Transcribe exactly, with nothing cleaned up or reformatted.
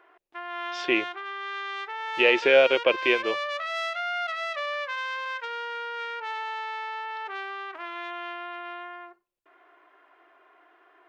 Sí. Y ahí se va repartiendo.